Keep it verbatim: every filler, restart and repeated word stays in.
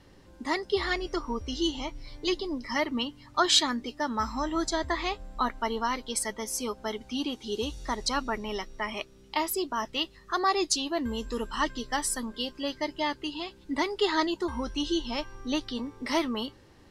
धन की हानि तो होती ही है, लेकिन घर में अशांति का माहौल हो जाता है और परिवार के सदस्यों पर धीरे धीरे कर्जा बढ़ने लगता है। ऐसी बातें हमारे जीवन में दुर्भाग्य का संकेत लेकर के आती है। धन की हानि तो होती ही है, लेकिन घर में